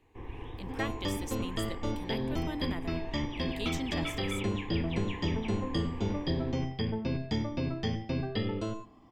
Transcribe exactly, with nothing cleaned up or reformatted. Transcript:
In practice, this means that we connect with one another, engage in justice,